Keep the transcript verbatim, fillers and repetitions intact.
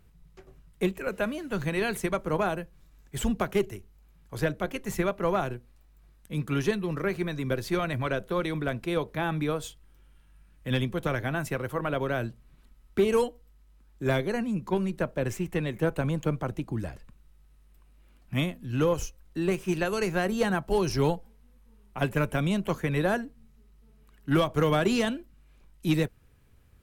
El tratamiento en general se va a probar, es un paquete. O sea, el paquete se va a probar, incluyendo un régimen de inversiones, moratoria, un blanqueo, cambios en el impuesto a las ganancias, reforma laboral, pero la gran incógnita persiste en el tratamiento en particular. ¿Eh? Los legisladores darían apoyo al tratamiento general, lo aprobarían y después